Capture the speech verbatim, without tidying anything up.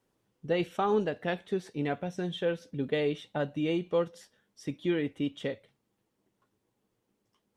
They found a cactus in a passenger's luggage at the airport's security check.